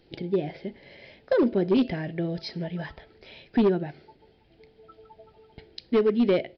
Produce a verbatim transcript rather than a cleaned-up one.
tre D S, con un po' di ritardo ci sono arrivata. Quindi vabbè, devo dire